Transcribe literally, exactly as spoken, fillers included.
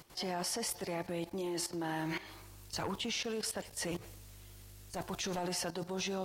Bratia a sestry, aby dnes sme sa utišili v srdci, započúvali sa do Božieho